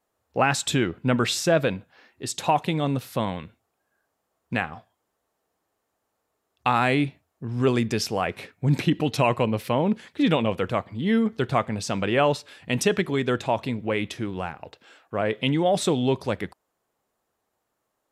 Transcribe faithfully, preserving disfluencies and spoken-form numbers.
Last two. Number seven is talking on the phone. Now, I really dislike when people talk on the phone because you don't know if they're talking to you, they're talking to somebody else, and typically they're talking way too loud, right? And you also look like a